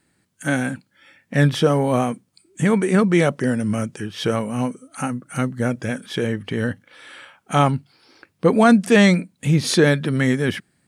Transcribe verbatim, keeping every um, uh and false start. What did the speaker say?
Uh, and so uh, he'll be he'll be up here in a month or so. I'll, I've, I've got that saved here. Um, but one thing he said to me, this